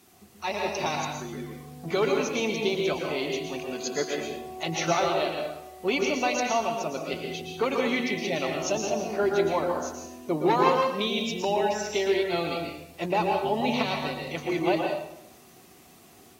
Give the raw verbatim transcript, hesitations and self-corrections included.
I have a task for you. Go to this game's Game Jolt page, link in the description, and try it out. Leave some nice comments on the page. Go to their YouTube channel and send some encouraging words. The world needs more Scary Oni, and that will only happen if we let it.